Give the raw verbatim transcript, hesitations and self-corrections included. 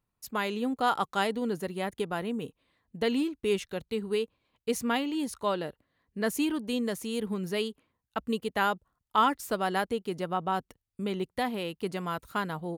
اسماعیلیوں کا عقائد و نظریات کے بارے میں دلیل پیش کرتے ہوئے اسماعیلی اسکالر نصیر الدین نصیر ہنزائی اپنی کتاب آٹھ سوالات کے جوابات میں لکھتا ہے کہ جماعت خانہ ہو۔